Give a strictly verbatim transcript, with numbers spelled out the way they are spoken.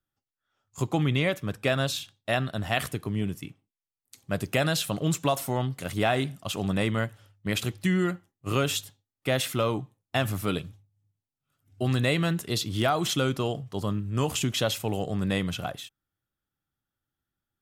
Gecombineerd met kennis en een hechte community. Met de kennis van ons platform krijg jij als ondernemer meer structuur, rust, cashflow en vervulling. Ondernemend is jouw sleutel tot een nog succesvollere ondernemersreis.